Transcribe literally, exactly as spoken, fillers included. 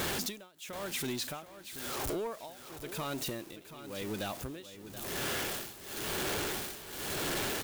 Please do not charge for these copies or alter the content in any way without permission.